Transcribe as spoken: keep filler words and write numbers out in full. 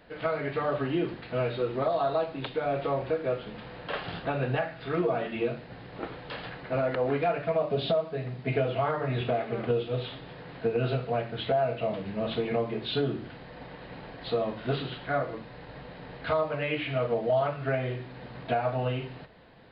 Kind of guitar for you. And I said, well, I like these Stratotone pickups and, and the neck through idea. And I go, we got to come up with something, because Harmony is back in business, that isn't like the Stratotone, you know, so you don't get sued. So this is kind of a combination of a Wandre Davoli